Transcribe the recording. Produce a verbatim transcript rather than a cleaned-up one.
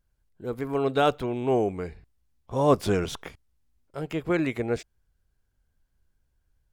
Le avevano dato un nome, Ozersk. Anche quelli che nascevano